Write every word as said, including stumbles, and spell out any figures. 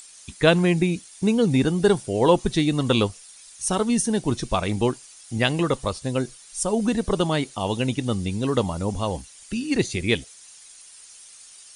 വിൽക്കാൻ വേണ്ടി നിങ്ങൾ നിരന്തരം ഫോളോ അപ്പ് ചെയ്യുന്നുണ്ടല്ലോ. സർവീസിനെക്കുറിച്ച് പറയുമ്പോൾ ഞങ്ങളുടെ പ്രശ്നങ്ങൾ സൗകര്യപ്രദമായി അവഗണിക്കുന്ന നിങ്ങളുടെ മനോഭാവം തീരെ ശരിയല്ല.